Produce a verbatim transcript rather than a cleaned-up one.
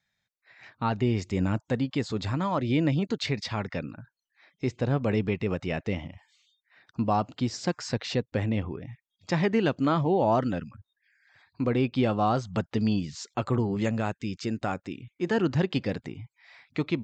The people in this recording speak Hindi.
आदेश देना, तरीके सुझाना और ये नहीं तो छेड़छाड़ करना, इस तरह बड़े बेटे बतियाते हैं। बाप की सख्त शख्सियत पहने हुए, चाहे दिल अपना हो और नर्म। बड़े की आवाज़ बदतमीज, अकड़ू, व्यंगाती, चिंताती, इधर उधर की करती, क्योंकि